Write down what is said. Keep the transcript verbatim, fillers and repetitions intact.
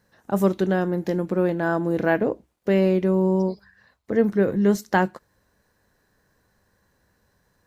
Afortunadamente no probé nada muy raro, pero, por ejemplo, los tacos.